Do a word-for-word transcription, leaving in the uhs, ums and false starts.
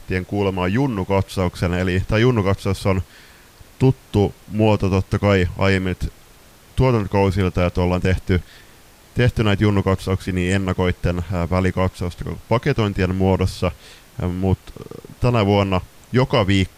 lähtien kuulemaan Junnu-katsauksen. Eli tämä Junnu-katsaus on tuttu muoto totta kai aiemmin tuotantokausilta, että ollaan tehty, tehty näitä Junnu-katsauksia niin ennakoitten ää, välikatsausta kuin paketointien muodossa, mutta tänä vuonna joka viikko